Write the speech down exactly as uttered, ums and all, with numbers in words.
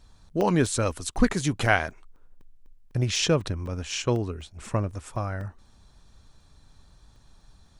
Warm yourself as quick as you can." And he shoved him by the shoulders in front of the fire.